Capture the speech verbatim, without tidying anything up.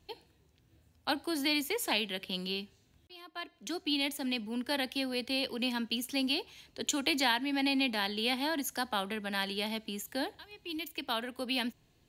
और कुछ देर इसे साइड रखेंगे। यहाँ पर जो पीनट्स हमने भून कर रखे हुए थे उन्हें हम पीस लेंगे। तो छोटे जार में मैंने इन्हें डाल लिया है और इसका पाउडर बना लिया है पीस कर। अब ये पीनट्स के पाउडर को भी हम